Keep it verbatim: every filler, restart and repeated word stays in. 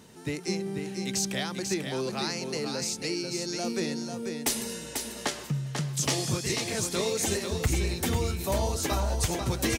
Det er ikke skærme det mod regn eller sne eller vind. Tro på det kan stå selv helt uden forsvar. Tro på det